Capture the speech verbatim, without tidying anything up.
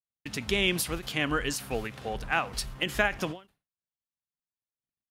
to games where the camera is fully pulled out. In fact, the one